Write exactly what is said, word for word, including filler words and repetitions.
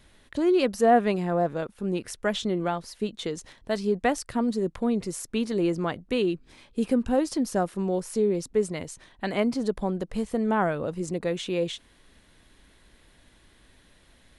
Clearly observing, however, from the expression in Ralph's features that he had best come to the point as speedily as might be, he composed himself for more serious business, and entered upon the pith and marrow of his negotiation.